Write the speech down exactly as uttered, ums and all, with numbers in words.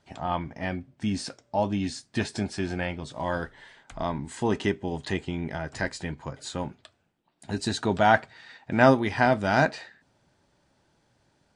um, and these all these distances and angles are um, fully capable of taking uh, text input. So let's just go back, and now that we have that,